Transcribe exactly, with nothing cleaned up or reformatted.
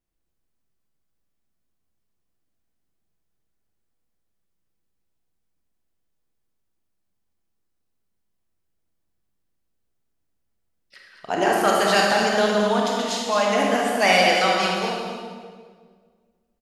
Olha só, você já tá me dando um monte de spoiler da série, não me